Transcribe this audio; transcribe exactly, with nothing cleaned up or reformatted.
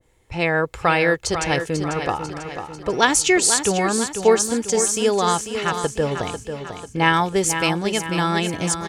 pair prior to Typhoon Marbach. But last year's storm forced them to seal off half the building. Now this family of nine is